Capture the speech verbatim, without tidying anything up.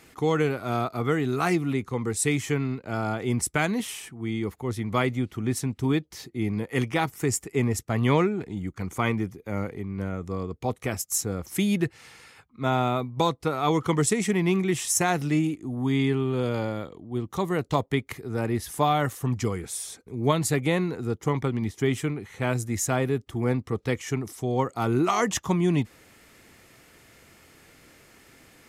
recorded a, a very lively conversation uh, in Spanish. We, of course, invite you to listen to it in El Gabfest en Español. You can find it uh, in uh, the, the podcast's uh, feed. Uh, but uh, our conversation in English, sadly, will uh, will cover a topic that is far from joyous. Once again, the Trump administration has decided to end protection for a large community